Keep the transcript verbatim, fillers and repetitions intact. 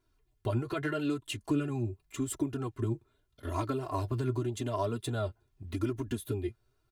పన్ను కట్టడంలో చిక్కులను చూసుకుంటున్నప్పుడు రాగల ఆపదల గురించిన ఆలోచన దిగులు పుట్టిస్తుంది.